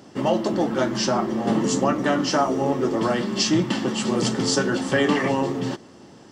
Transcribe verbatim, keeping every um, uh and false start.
Multiple gunshot wounds, one gunshot wound to the right cheek, which was considered fatal wound.